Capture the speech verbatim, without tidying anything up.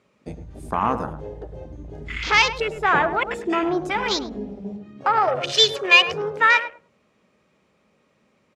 Father. Hi, Josiah. What's Mommy doing? Oh, she's making fun.